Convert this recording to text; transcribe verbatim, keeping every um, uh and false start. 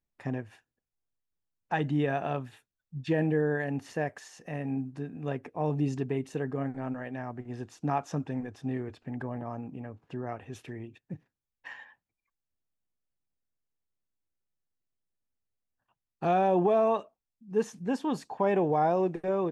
kind of idea of gender and sex and like all of these debates that are going on right now, because it's not something that's new. It's been going on, you know, throughout history. Uh, well, this this was quite a while ago.